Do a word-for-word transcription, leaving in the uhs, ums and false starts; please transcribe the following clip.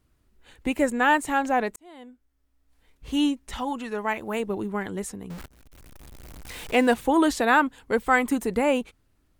Because nine times out of ten, he told you the right way, but we weren't listening. And the foolish that I'm referring to today